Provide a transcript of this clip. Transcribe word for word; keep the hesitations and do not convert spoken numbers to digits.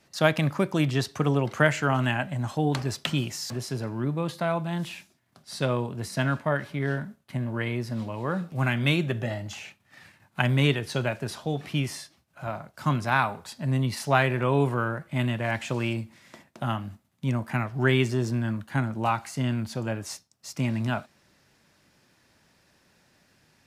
So I can quickly just put a little pressure on that and hold this piece. This is a Rubo style bench, so the center part here can raise and lower. When I made the bench, I made it so that this whole piece uh, comes out, and then you slide it over and it actually, um, you know, kind of raises and then kind of locks in so that it's standing up.